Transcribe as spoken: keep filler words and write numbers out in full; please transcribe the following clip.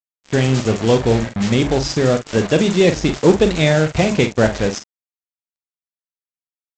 strains of local maple syrup. The W G X C Open Air Pancake Breakfast